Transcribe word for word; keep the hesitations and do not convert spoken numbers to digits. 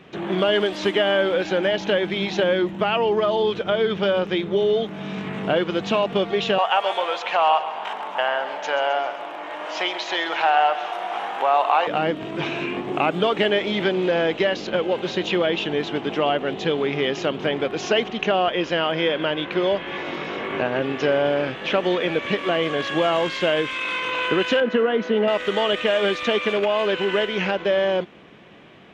Moments ago, as Ernesto Vizo barrel rolled over the wall, over the top of Michael Ammermüller's car, and uh, seems to have, well, I, I've, I'm not going to even uh, guess at what the situation is with the driver until we hear something, but the safety car is out here at Magny-Cours, and uh, trouble in the pit lane as well. So the return to racing after Monaco has taken a while. They've already had their